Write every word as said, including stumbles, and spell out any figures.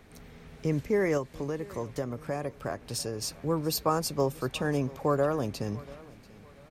Imperial political democratic practices were responsible for turning Portarlington